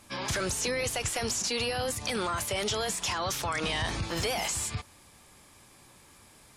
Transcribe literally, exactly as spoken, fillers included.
From SiriusXM Studios in Los Angeles, California, this